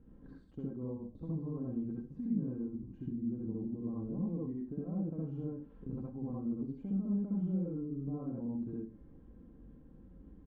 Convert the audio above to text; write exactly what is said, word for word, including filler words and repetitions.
z czego są zadania inwestycyjne, czyli będą budowane nowe obiekty, ale także zakupowane nowy sprzęt, ale także na remonty